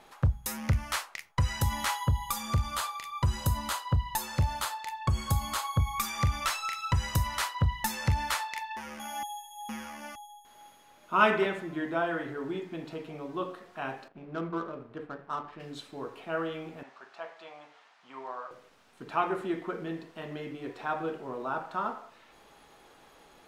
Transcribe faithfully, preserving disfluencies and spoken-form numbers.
Hi, Dan from Gear Diary here. We've been taking a look at a number of different options for carrying and protecting your photography equipment and maybe a tablet or a laptop.